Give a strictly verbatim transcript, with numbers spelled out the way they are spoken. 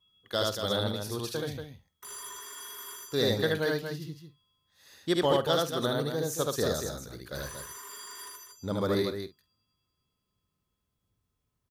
Cost بنانے کی سوچ رہے ہیں تو اینکر ٹرائی کیجیے. یہ پوڈ کاسٹ بنانے کا سب سے آسان طریقہ ہے. نمبر ایک,